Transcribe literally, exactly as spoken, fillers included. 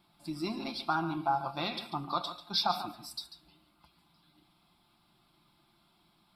die sinnlich wahrnehmbare Welt von Gott geschaffen ist.